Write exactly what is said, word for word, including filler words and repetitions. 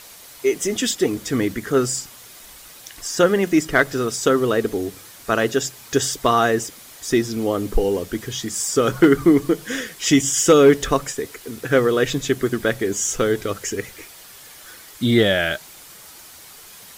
it's interesting to me because so many of these characters are so relatable, but I just despise season one Paula because she's so she's so toxic. Her relationship with Rebecca is so toxic. Yeah.